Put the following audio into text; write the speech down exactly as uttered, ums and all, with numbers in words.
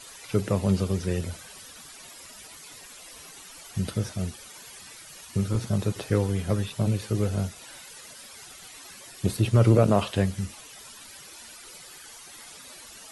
stirbt auch unsere Seele. Interessant. Interessante Theorie, habe ich noch nicht so gehört. Müsste ich mal drüber nachdenken.